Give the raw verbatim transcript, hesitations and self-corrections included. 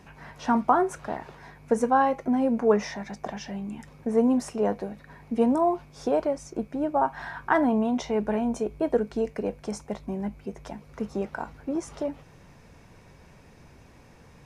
Шампанское вызывает наибольшее раздражение. За ним следуют вино, херес и пиво, а наименьшие бренди и другие крепкие спиртные напитки, такие как виски,